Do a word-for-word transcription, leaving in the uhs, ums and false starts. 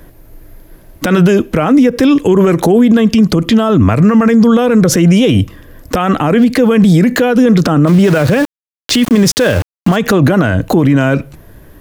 தனது பிராந்தியத்தில் ஒருவர் கோவிட் நைன்டீன் தொற்றினால் மரணமடைந்துள்ளார் என்ற செய்தியை தான் அறிவிக்க வேண்டி இருக்காது என்று தான் நம்பியதாக சீஃப் மினிஸ்டர் மைக்கேல் கன கூறினார்.